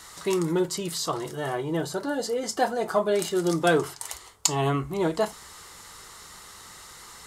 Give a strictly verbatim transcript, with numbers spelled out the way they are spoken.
green motifs on it there, you know. So I don't know, it's, it's definitely a combination of them both. Um, you know, it definitely.